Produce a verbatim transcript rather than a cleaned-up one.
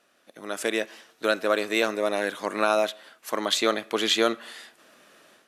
Es una feria durante varios días donde van a haber jornadas, formación, exposición,